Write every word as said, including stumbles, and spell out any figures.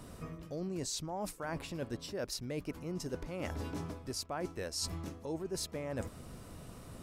Only a small fraction of the chips make it into the pan. Despite this, over the span of